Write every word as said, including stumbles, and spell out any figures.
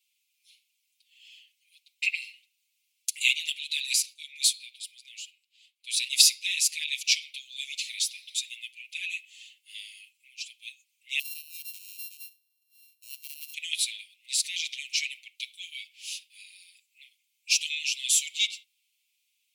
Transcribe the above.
И они наблюдали за собой мысль, да, то есть мы знаем, что... То есть они всегда искали в чем-то уловить Христа. То есть они наблюдали, ну, чтобы не... Пнется ли он, не скажет ли он что-нибудь такого, ну, что можно осудить.